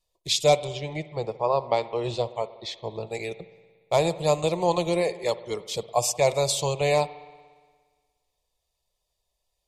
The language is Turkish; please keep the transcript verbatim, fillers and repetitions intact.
İşler düzgün gitmedi falan. Ben o yüzden farklı iş kollarına girdim. Ben de planlarımı ona göre yapıyorum. İşte askerden sonraya